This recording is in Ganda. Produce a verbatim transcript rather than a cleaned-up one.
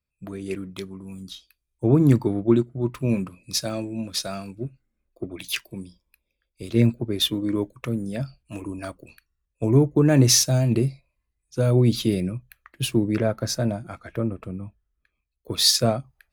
bweyerudde bulungi. Obunnyogovu buli ku butundu nsanvu mu musanvu ku buli kikumi era enkuba esuubirwa okutonnya mu lunaku. Olwokuna ne Ssande za wiiki eno tusuubira akasana akatonotono kw'ossa